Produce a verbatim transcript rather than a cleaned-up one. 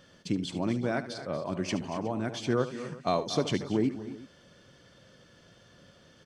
team's running backs uh, under Jim Harbaugh next year. Uh, such a great